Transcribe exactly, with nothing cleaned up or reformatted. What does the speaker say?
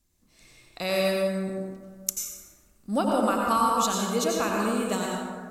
Euh, moi, pour ma part, j'en ai déjà parlé dans